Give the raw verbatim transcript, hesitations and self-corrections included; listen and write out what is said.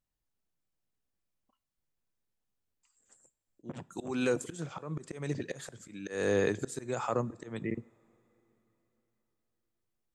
وب- والفلوس الحرام بتعمل ايه في الاخر؟ في ال- الفلوس اللي جايه حرام بتعمل ايه؟